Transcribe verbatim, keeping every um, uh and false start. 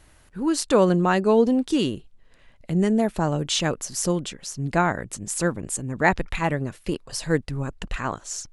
Who has stolen my golden key?" And then there followed shouts of soldiers and guards and servants, and the rapid pattering of feet was heard throughout the palace.